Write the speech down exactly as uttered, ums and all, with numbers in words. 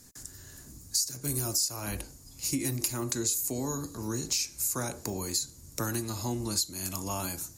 Stepping outside, he encounters four rich frat boys burning a homeless man alive.